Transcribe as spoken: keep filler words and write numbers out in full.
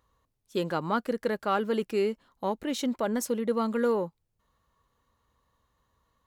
எங்க அம்மாக்கு இருக்குற கால் வலிக்கு ஆபரேஷன் பண்ண சொல்லிடுவாங்களோ?